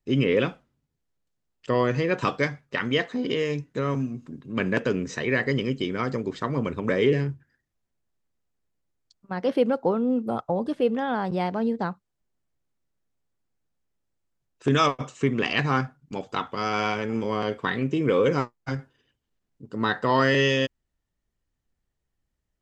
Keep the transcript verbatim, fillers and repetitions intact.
ý nghĩa lắm. Coi thấy nó thật á, cảm giác thấy có, mình đã từng xảy ra cái những cái chuyện đó trong cuộc sống mà mình không để ý đó. Mà cái phim đó của ủa cái phim đó là dài bao nhiêu tập? Phim đó phim lẻ thôi, một tập à, một- khoảng tiếng rưỡi thôi mà coi.